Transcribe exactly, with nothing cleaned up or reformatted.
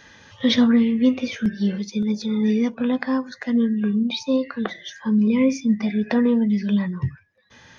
Los sobrevivientes judíos de nacionalidad polaca buscaron reunirse con sus familiares en territorio venezolano.